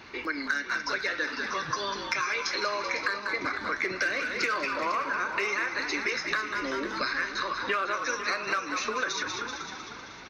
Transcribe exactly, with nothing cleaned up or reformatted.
Mình có gia đình, có con cái, phải lo cái ăn, cái mặc và kinh tế. Chứ hồi đó đi hát là chỉ biết ăn ngủ và thôi. Do đó cứ thanh nằm xuống là